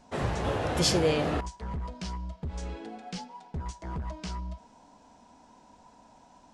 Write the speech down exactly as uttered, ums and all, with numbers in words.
dişideyim.